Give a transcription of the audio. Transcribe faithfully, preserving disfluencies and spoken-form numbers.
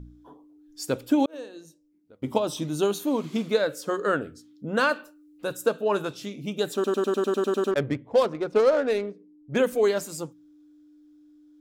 Step two is that because she deserves food, he gets her earnings. Not that step one is that she he gets her, and because he gets her earnings, therefore he has to support.